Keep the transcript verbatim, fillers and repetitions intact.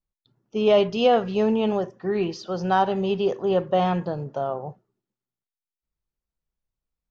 The idea of union with Greece was not immediately abandoned, though.